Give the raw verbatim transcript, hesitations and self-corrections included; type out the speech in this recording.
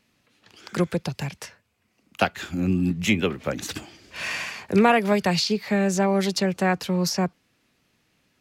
grupy Totart. Tak. Dzień dobry Państwu. Marek Wojtasik, założyciel Teatru